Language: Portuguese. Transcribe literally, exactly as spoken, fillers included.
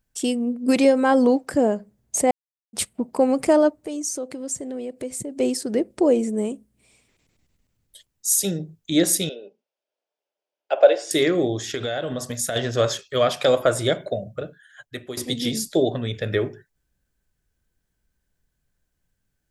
Que guria maluca. Sério, tipo, como que ela pensou que você não ia perceber isso depois, né? Sim, e assim, apareceu, chegaram umas mensagens, eu acho, eu acho que ela fazia a compra, depois pedia Uhum. estorno, entendeu?